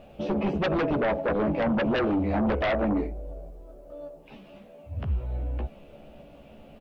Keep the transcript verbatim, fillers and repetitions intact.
तो किस बदले की बात कर रहे हैं कि हम बदला लेंगे, हम बता देंगे?